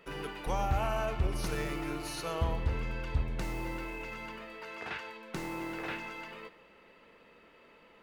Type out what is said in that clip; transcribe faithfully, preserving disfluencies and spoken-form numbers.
The choir will sing a song.